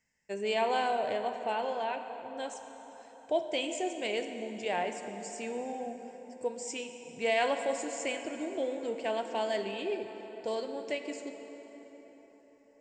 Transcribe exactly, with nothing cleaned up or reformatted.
E ela, ela fala lá nas potências mesmo mundiais, como se o, como se ela fosse o centro do mundo. O que ela fala ali, todo mundo tem que escutar.